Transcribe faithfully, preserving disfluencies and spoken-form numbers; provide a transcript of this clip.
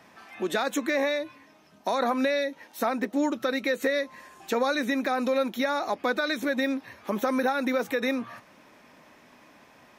वो जा चुके हैं और हमने शांतिपूर्ण तरीके से चौवालीस दिन का आंदोलन किया और पैंतालीसवें दिन हम संविधान दिवस के दिन